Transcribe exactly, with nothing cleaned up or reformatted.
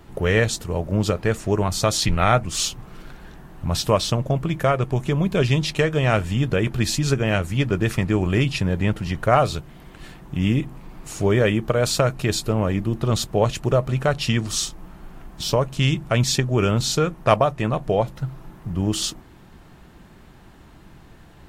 sequestro, alguns até foram assassinados. Uma situação complicada, porque muita gente quer ganhar vida, aí precisa ganhar vida, defender o leite, né, dentro de casa, e foi aí para essa questão aí do transporte por aplicativos. Só que a insegurança está batendo a porta dos